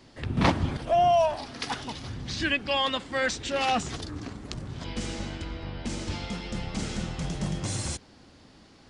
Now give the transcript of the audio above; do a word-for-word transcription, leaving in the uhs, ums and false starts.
Oh! Should have gone the first truss.